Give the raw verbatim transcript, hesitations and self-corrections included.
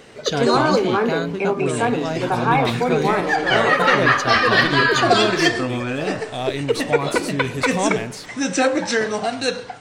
Trà Tomorrow in London, it'll be sunny with a high of forty-one. Uh, in response to his comments, the temperature in London.